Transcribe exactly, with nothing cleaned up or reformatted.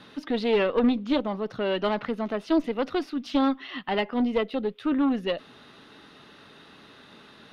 Ce que j'ai euh, omis de dire dans, votre, dans la présentation, c'est votre soutien à la candidature de Toulouse